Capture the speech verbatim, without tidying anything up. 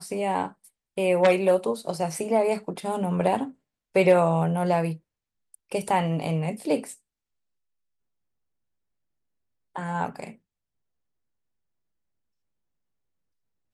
conocía eh, White Lotus, o sea, sí la había escuchado nombrar, pero no la vi. ¿Qué está en, en Netflix? Ah, ok.